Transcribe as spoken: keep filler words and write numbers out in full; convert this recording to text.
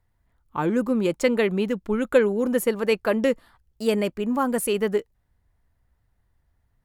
அழுகும் எச்சங்கள் மீது புழுக்கள் ஊர்ந்து செல்வதைக் கண்டு என்னை பின்வாங்க செய்தது.